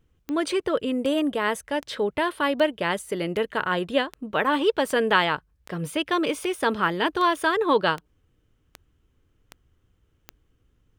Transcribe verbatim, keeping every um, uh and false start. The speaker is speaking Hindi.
मुझे तो इंडेन गैस का छोटा फाइबर गैस सिलेंडर का आइडिया बड़ा ही पसंद आया। कम से कम इसे संभालना तो आसान होगा।